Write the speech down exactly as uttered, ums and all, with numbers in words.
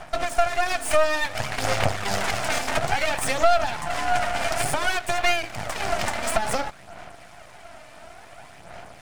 Questa ragazza, ragazzi, allora fatemi sta